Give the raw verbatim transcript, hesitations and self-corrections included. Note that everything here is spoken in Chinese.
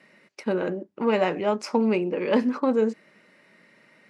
可能未来比较聪明的人，或者是